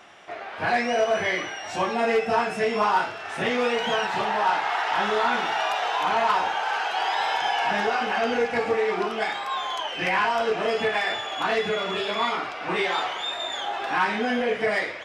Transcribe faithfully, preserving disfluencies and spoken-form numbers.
கலைஞர் அவர்கள் சொன்னதைத்தான் செய்வார், செய்வதைத்தான் சொல்வார். அதுதான் வரலாறு, அதுதான் நடந்திருக்கக்கூடிய உண்மை. யாராவது குறைத்திட மறைத்துவிட முடியுமா? முடியாது. நான் இன்னும் இருக்கிறேன்.